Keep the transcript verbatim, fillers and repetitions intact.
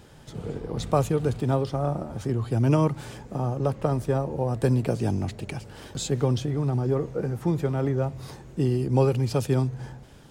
O espacios destinados a cirugía menor, a lactancia o a técnicas diagnósticas. Se consigue una mayor eh, funcionalidad y modernización